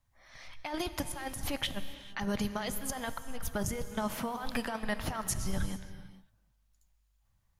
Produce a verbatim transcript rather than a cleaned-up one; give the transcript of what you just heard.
Er liebte Science Fiction, aber die meisten seiner Comics basierten auf vorangegangenen Fernsehserien.